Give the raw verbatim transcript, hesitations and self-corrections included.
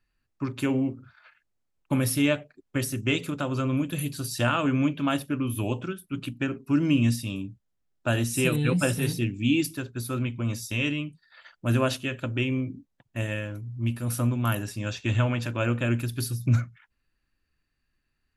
porque eu comecei a perceber que eu estava usando muito rede social e muito mais pelos outros do que per, por mim, assim. Parecer, eu Sim, parecer sim. ser visto, as pessoas me conhecerem, mas eu acho que acabei é, me cansando mais, assim. Eu acho que realmente agora eu quero que as pessoas